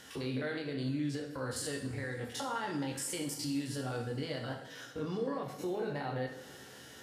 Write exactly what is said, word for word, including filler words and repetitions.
where you're only going to use it for a certain period of time, makes sense to use it over there. But the more I've thought about it,